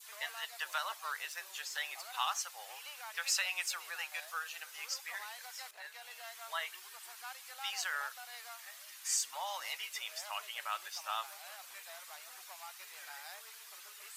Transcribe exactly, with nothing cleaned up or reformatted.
And the developer isn't just saying it's possible, they're saying it's a really good version of the experience. And, like, these are small indie teams talking about this stuff.